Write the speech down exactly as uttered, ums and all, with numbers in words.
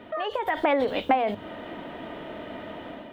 นี่แค่จะเป็นหรือไม่เป็น